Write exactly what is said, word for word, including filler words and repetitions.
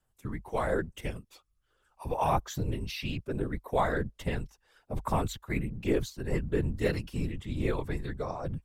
the required tenth of oxen and sheep, and the required tenth of consecrated gifts that had been dedicated to Yehovah their God.